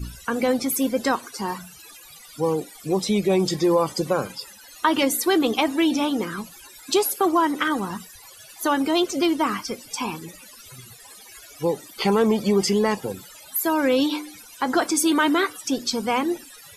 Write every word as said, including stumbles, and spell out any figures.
I'm going to see the doctor. Well, what are you going to do after that? I go swimming every day now, just for one hour. So I'm going to do that at ten. Well, can I meet you at eleven? Sorry, I've got to see my maths teacher then.